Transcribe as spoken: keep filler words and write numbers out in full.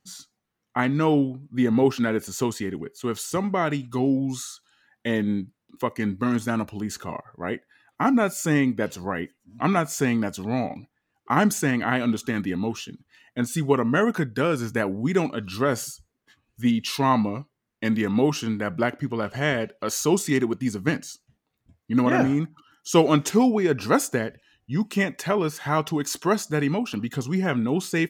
I know the emotion that it's associated with. So if somebody goes and fucking burns down a police car, right? I'm not saying that's right. I'm not saying that's wrong. I'm saying I understand the emotion. And see, what America does is that we don't address the trauma and the emotion that Black people have had associated with these events. You know what yeah. I mean? So until we address that, you can't tell us how to express that emotion because we have no safe